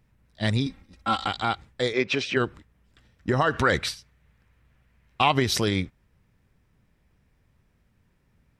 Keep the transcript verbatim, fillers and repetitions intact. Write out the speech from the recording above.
And he, uh, uh, it just, your, your heart breaks. Obviously,